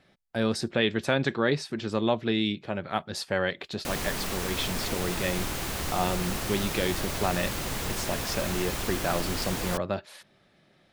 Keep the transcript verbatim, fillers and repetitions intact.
I also played Return to Grace, which is a lovely kind of atmospheric, just like exploration story game, um, where you go to a planet. It's like certainly a three thousand something or other.